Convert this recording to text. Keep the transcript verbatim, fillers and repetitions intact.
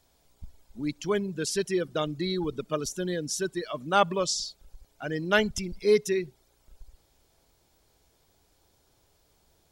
We twinned the city of Dundee with the Palestinian city of Nablus. And in nineteen eighty,